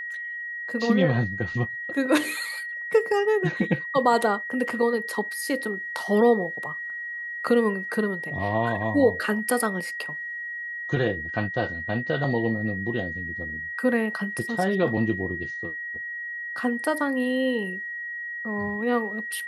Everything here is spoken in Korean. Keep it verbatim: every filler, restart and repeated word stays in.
튀김 그거를 아닌가 봐. 그거 그거는 어 맞아. 근데 그거는 접시에 좀 덜어 먹어봐. 그러면 그러면 돼. 아, 그리고 아, 아. 간짜장을 시켜. 그래, 간짜장. 간짜장 먹으면 물이 안 생기더라고. 그래, 그 간짜장 차이가 시켜. 뭔지 모르겠어. 간짜장이 어 음. 그냥